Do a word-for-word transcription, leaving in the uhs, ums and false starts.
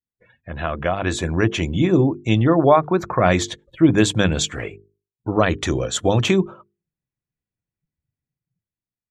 and how God is enriching you in your walk with Christ through this ministry. Write to us, won't you?